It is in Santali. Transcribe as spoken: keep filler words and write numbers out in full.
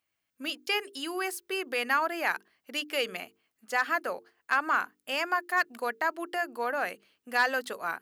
ᱢᱤᱫᱴᱟᱝ ᱤᱭᱩ ᱮᱥ ᱯᱤ ᱵᱮᱱᱟᱣ ᱨᱮᱭᱟᱜ ᱨᱤᱠᱟᱹᱭ ᱢᱮ ᱡᱟᱦᱟᱸ ᱫᱚ ᱟᱢᱟᱜ ᱮᱢ ᱟᱠᱟᱫ ᱜᱚᱴᱟᱵᱩᱴᱟᱹ ᱜᱚᱲᱚᱭ ᱜᱟᱞᱚᱪᱚᱜᱼᱟ ᱾